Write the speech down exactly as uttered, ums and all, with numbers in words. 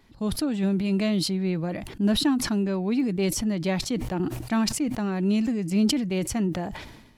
호수 준비간 시위버 너상 창거 우이가 대천의 자식 땅 장시 땅 니르 진지르 대천다